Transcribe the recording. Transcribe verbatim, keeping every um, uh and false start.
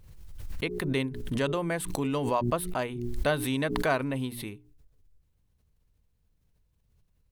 ਇੱਕ ਦਿਨ ਜਦੋਂ ਮੈਂ ਸਕੂਲੋਂ ਵਾਪਸ ਆਈ ਤਾਂ ਜ਼ੀਨਤ ਘਰ ਨਹੀਂ ਸੀ.